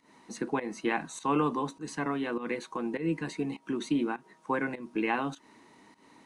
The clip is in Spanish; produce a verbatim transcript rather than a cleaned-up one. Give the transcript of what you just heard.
En consecuencia, solo dos desarrolladores con dedicación exclusiva fueron empleados.